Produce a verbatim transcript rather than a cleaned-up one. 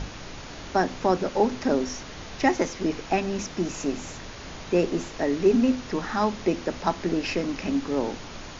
But for the otters, just as with any species, there is a limit to how big the population can grow.